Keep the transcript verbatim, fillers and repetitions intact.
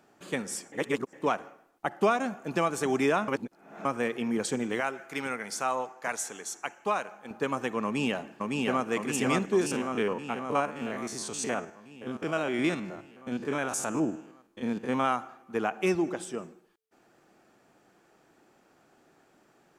Urgencia. Hay que actuar. Actuar en temas de seguridad, en temas de inmigración ilegal, crimen organizado, cárceles. Actuar en temas de economía, economía temas de economía, crecimiento y desempleo. Actuar en la crisis social, en el tema de la vivienda, en el tema de la salud, en el tema de la educación.